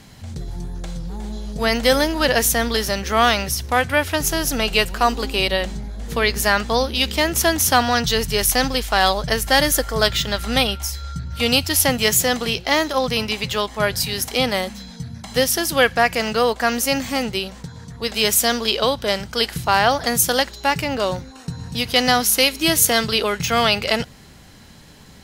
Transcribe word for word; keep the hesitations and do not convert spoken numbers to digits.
When dealing with assemblies and drawings, part references may get complicated. For example, you can't send someone just the assembly file, as that is a collection of mates. You need to send the assembly and all the individual parts used in it. This is where Pack and Go comes in handy. With the assembly open, click File and select Pack and Go. You can now save the assembly or drawing and